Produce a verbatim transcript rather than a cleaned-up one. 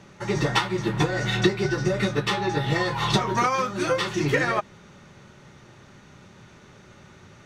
I get the, I get the back, they get the back at the cut of the head.